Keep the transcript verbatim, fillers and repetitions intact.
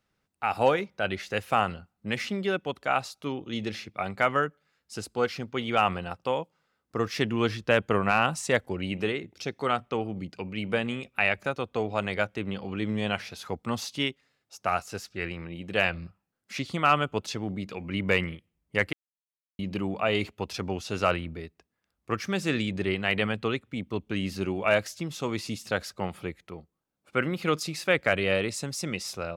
Ahoj, tady Štefan. V dnešním díle podcastu Leadership Uncovered se společně podíváme na to, proč je důležité pro nás jako lídry překonat touhu být oblíbený a jak tato touha negativně ovlivňuje naše schopnosti stát se skvělým lídrem. Všichni máme potřebu být oblíbení. Jak je lídrů a jejich potřebou se zalíbit? Proč mezi lídry najdeme tolik people pleaserů a jak s tím souvisí strach z konfliktu? V prvních rocích své kariéry jsem si myslel,